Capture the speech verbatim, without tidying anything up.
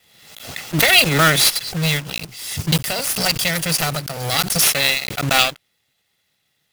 very immersed, weirdly, because like characters have like a lot to say about